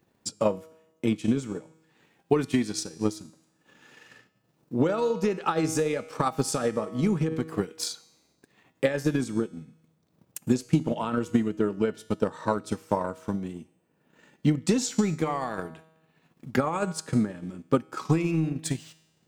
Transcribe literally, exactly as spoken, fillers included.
of ancient Israel. What does Jesus say? Listen. Well did Isaiah prophesy about you hypocrites, as it is written, this people honors me with their lips, but their hearts are far from me. You disregard God's commandment, but cling to